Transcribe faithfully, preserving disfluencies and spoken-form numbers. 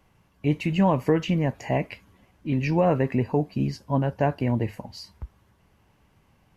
Étudiant à Virginia Tech, il joua avec les Hokies en attaque et en défense.